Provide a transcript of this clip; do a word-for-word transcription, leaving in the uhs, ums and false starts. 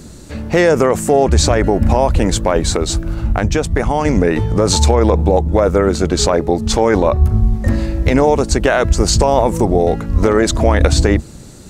Here there are four disabled parking spaces, and just behind me there's a toilet block where there is a disabled toilet. In order to get up to the start of the walk, there is quite a steep